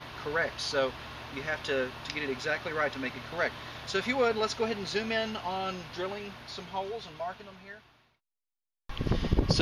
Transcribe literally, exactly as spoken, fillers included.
correct. So you have to, to get it exactly right to make it correct. So if you would, let's go ahead and zoom in on drilling some holes and marking them here.